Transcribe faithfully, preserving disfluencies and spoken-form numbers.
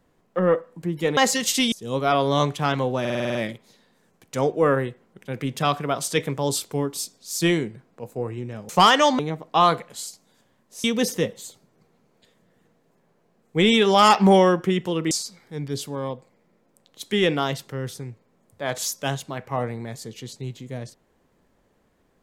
er, beginning. Message to you. Still got a long time away. But don't worry, we're going to be talking about Stick and Ball Sports soon, before you know. Final meeting of August. See with this. We need a lot more people to be in this world. Just be a nice person. That's that's my parting message. Just need you guys.